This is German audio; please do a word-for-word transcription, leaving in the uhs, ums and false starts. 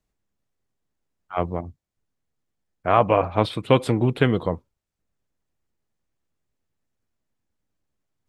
Aber, ja, aber hast du trotzdem gut hinbekommen.